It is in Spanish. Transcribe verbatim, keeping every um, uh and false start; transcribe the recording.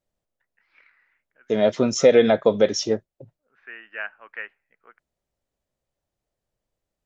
Se me fue un cero en la conversión. Sí, ya, ok.